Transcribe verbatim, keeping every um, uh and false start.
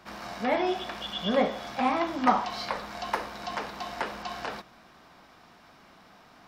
Ready, lift, and march.